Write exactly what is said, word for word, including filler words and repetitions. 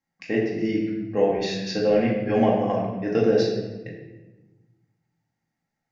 Läti Tiig proovis seda nippi omal nahal ja tõdes, et